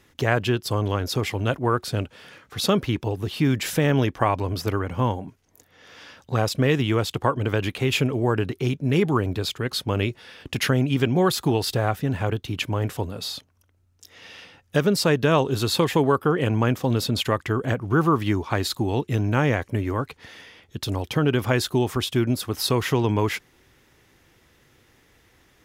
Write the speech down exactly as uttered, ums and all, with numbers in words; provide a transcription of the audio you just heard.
gadgets, online social networks, and, for some people, the huge family problems that are at home. Last May, the U S Department of Education awarded eight neighboring districts money to train even more school staff in how to teach mindfulness. Evan Seidel is a social worker and mindfulness instructor at Riverview High School in Nyack, New York. It's an alternative high school for students with social, emotional,